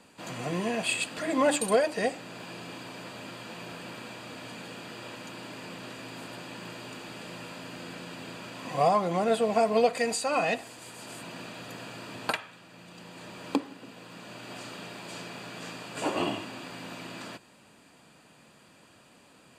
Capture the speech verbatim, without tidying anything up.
And yeah, she's pretty much wet, eh? Well, we might as well have a look inside.